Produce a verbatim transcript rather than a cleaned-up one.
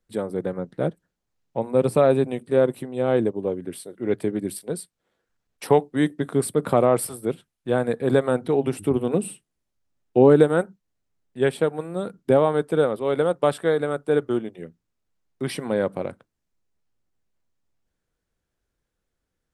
yapacağınız elementler. Onları sadece nükleer kimya ile bulabilirsiniz, üretebilirsiniz. Çok büyük bir kısmı kararsızdır. Yani elementi oluşturdunuz. O element yaşamını devam ettiremez. O element başka elementlere bölünüyor. Işınma yaparak.